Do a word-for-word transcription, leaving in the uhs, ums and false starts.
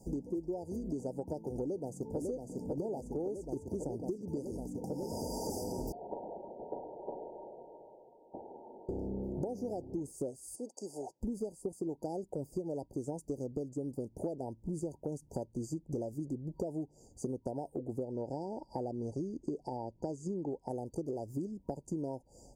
Les plaidoiries des avocats congolais dans ces procès, dont la cause est prise en délibéré. Bonjour à tous. Sud Kivu. Plusieurs sources locales confirment la présence des rebelles du M vingt-trois dans plusieurs coins stratégiques de la ville de Bukavu. C'est notamment au gouvernorat, à la mairie et à Kazingo, à l'entrée de la ville, partie nord.